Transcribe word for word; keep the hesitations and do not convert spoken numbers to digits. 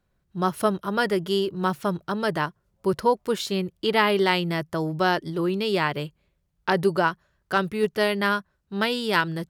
ꯃꯐꯝ ꯑꯃꯗꯒꯤ ꯃꯐꯝ ꯑꯃꯗ ꯄꯨꯊꯣꯛ ꯄꯨꯁꯤꯟ ꯏꯔꯥꯏ ꯂꯥꯏꯅ ꯇꯧꯕ ꯂꯣꯏꯅ ꯌꯥꯔꯦ, ꯑꯗꯨꯒ ꯀꯝꯄ꯭ꯌꯨꯇꯔꯅ ꯃꯩ ꯌꯥꯝꯅ